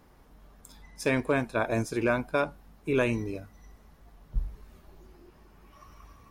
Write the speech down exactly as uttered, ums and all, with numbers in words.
Se encuentra en Sri Lanka y la India.